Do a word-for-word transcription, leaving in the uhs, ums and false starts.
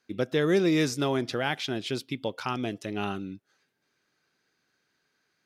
but there really is no interaction. It's just people commenting on